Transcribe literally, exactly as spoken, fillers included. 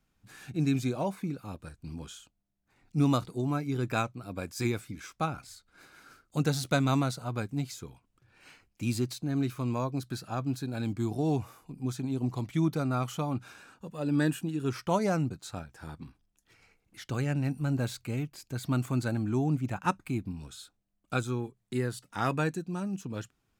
in dem sie auch viel arbeiten muss. Nur macht Oma ihre Gartenarbeit sehr viel Spaß. Und das ist bei Mamas Arbeit nicht so. Die sitzt nämlich von morgens bis abends in einem Büro und muss in ihrem Computer nachschauen, ob alle Menschen ihre Steuern bezahlt haben. Steuern nennt man das Geld, das man von seinem Lohn wieder abgeben muss. Also erst arbeitet man, zum Beispiel